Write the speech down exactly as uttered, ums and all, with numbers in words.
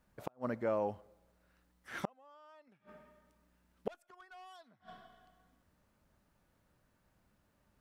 if I want to go, come on, what's going on?